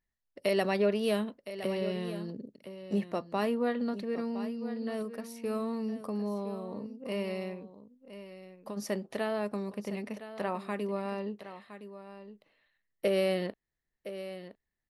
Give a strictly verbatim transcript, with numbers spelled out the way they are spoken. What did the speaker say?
Eh, la mayoría, Eh, la mayoría, em, mis papás em, igual no mis tuvieron papás igual una no tuvieron una educación como educación eh, como eh, concentrada, como que tenían que concentrada, como trabajar que tenían que igual. trabajar igual. Eh, Eh,